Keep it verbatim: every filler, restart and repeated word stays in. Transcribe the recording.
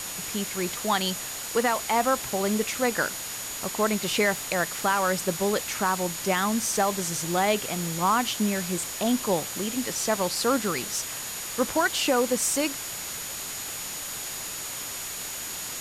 the P three twenty, without ever pulling the trigger. According to Sheriff Eric Flowers, the bullet traveled down Seldes's leg and lodged near his ankle, leading to several surgeries. Reports show the SIG